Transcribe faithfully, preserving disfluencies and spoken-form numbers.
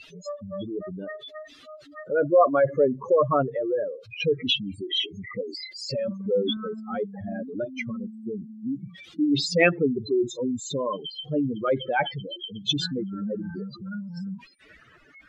video of that. And I brought my friend Korhan Erel, Turkish musician who plays samplers, plays iPad, electronic things. We, we were sampling the Byrds' own songs, playing them right back to them, and it just made the night and day.